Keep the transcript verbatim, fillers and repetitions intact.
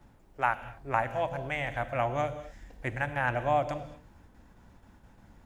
หลากหลายพ่อพันแม่ครับเราก็เป็นพนักงานแล้วก็ต้อง